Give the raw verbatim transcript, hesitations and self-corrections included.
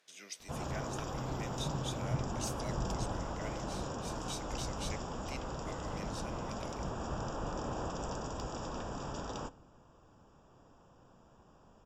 Els justificants de pagaments seran extractes bancaris sense que s'acceptin pagaments en metàl·lic.